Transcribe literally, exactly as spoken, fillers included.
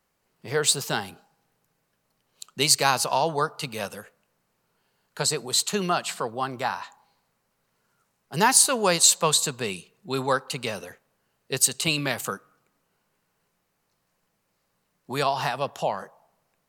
Here's the thing. These guys all worked together because it was too much for one guy. And that's the way it's supposed to be. We work together. It's a team effort. We all have a part